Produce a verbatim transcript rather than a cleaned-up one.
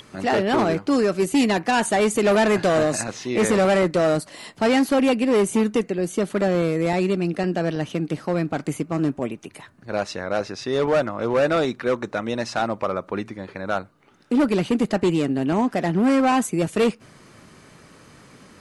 Claro, estudio. no, estudio, oficina, casa, es el hogar de todos. Así es. Es el hogar de todos. Fabián Soria, quiero decirte, te lo decía fuera de, de aire, me encanta ver la gente joven participando en política. Gracias, gracias. Sí, es bueno, es bueno y creo que también es sano para la política en general. Es lo que la gente está pidiendo, ¿no? Caras nuevas, ideas frescas.